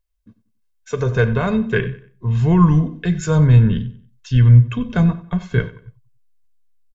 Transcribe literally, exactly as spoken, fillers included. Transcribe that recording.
Sed atendante, volu ekzameni tiun tutan aferon.